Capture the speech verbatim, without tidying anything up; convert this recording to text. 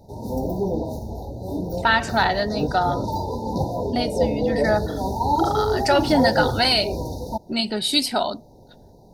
发出来的那个类似于就是呃招聘的岗位那个需求，